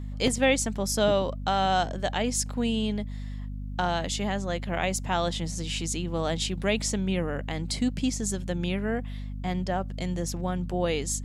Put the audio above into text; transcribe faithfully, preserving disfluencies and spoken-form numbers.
It's very simple. So uh, the Ice Queen, uh, she has like her ice palace. She says she's evil, and she breaks a mirror, and two pieces of the mirror end up in this one boy's